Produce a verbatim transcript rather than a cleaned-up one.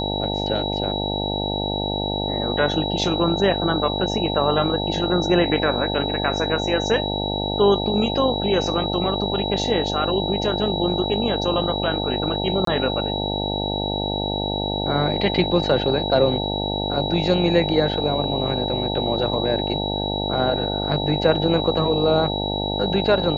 আচ্ছা আচ্ছা। হ্যাঁ, ওটা আসলে কিশোরগঞ্জে। এখন আমি ভাবতেছি কি, তাহলে আমরা কিশোরগঞ্জ গেলে বেটার হয়, কারণ এটা কাছাকাছি আছে। তো তুমি তো ফ্রি আছো, কারণ তোমারও তো পরীক্ষা শেষ, আরো দুই চারজন বন্ধুকে নিয়ে চলো আমরা প্ল্যান করি। তোমার কি মনে হয় এ ব্যাপারে? আহ এটা ঠিক বলছো আসলে, কারণ আহ, দুইজন মিলে গিয়ে আসলে আমার মনে হয় না তেমন একটা মজা হবে আর কি। আর আর দুই চারজনের কথা বললা, দুই চারজন